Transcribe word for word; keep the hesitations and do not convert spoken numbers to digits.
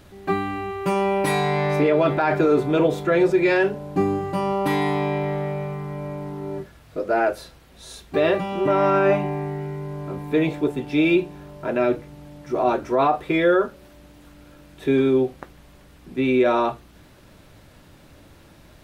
See, I went back to those middle strings again. So that's spent my, I'm finished with the G. I now uh, drop here to the uh,